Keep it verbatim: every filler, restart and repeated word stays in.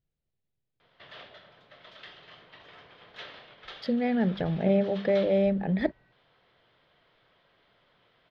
Xứng đáng làm chồng em, ok em, ảnh thích.